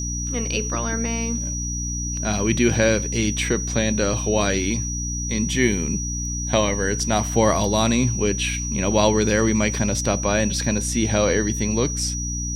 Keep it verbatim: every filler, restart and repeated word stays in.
In April or May. Yeah. Uh, we do have a trip planned to Hawaii in June. However, it's not for Aulani, which, you know, while we're there, we might kind of stop by and just kind of see how everything looks.